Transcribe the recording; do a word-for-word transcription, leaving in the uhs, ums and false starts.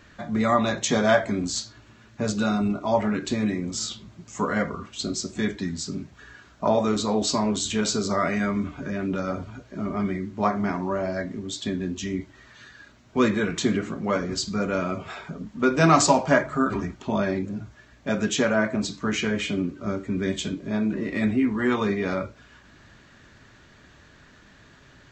Beyond that, Chet Atkins has done alternate tunings forever, since the fifties, and all those old songs, Just As I Am, and uh, I mean Black Mountain Rag, it was tuned in G. Well, he did it two different ways, but uh, but then I saw Pat Kirtley playing at the Chet Atkins Appreciation uh, Convention, and and he really uh,